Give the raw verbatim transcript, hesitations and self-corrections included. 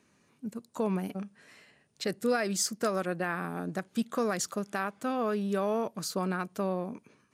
Come? Cioè, tu hai vissuto allora da, da piccola, hai ascoltato, io ho suonato